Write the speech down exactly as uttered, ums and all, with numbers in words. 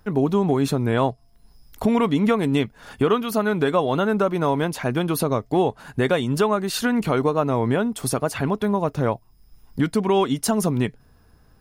모두 모이셨네요. 콩으로 민경애님, 여론조사는 내가 원하는 답이 나오면 잘된 조사 같고 내가 인정하기 싫은 결과가 나오면 조사가 잘못된 것 같아요. 유튜브로 이창섭님,